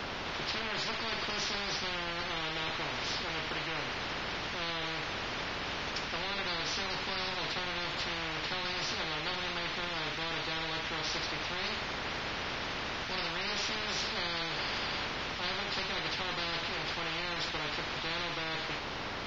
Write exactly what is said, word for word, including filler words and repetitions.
The cameras look like crystals, they're uh, knockoffs. They're pretty good. Um, I wanted a single coil alternative to Kelly's and a memory maker. I bought a Dan Electro sixty-three. One of the reissues, um, I haven't taken a guitar back in twenty years, but I took the piano back